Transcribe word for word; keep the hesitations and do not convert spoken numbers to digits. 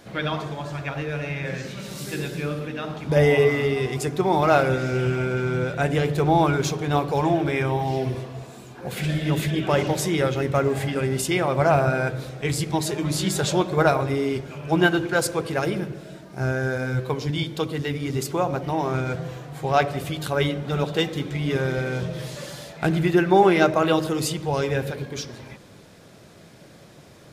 Maintenant, tu commences à regarder vers les systèmes de play-off, play-down qui vont... Ben, exactement, voilà. Euh, indirectement, le championnat est encore long, mais on, on, finit, on finit par y penser. Hein. J'en ai parlé aux filles dans les vestiaires. Voilà, euh, elles y pensaient aussi, sachant que voilà, on est, on est à notre place quoi qu'il arrive. Euh, comme je dis, tant qu'il y a de la vie, il y a de l'espoir. Maintenant, il euh, faudra que les filles travaillent dans leur tête et puis euh, individuellement et à parler entre elles aussi pour arriver à faire quelque chose.